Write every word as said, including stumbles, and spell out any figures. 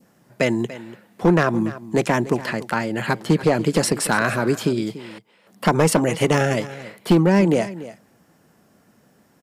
เป็นผู้นำในการปลูกถ่ายไตนะครับที่พยายามที่จะศึกษาหาวิธีทำให้สำเร็จให้ได้ทีมแรกเนี่ย